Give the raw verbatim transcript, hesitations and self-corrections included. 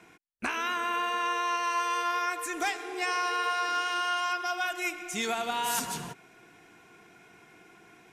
Chihuahua.